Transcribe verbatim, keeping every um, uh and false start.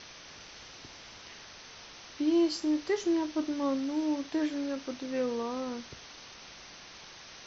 песня ты ж меня подманул, ты ж меня подвела.